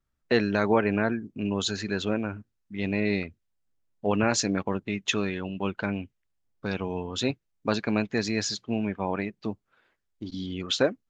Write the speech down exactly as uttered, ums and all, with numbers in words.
El lago Arenal, no sé si le suena, viene o nace, mejor dicho, de un volcán, pero sí, básicamente así, ese es como mi favorito. ¿Y usted?